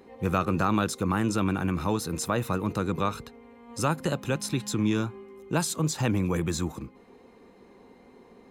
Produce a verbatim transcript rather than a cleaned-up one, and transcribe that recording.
wir waren damals gemeinsam in einem Haus in Zweifall untergebracht, sagte er plötzlich zu mir, lass uns Hemingway besuchen.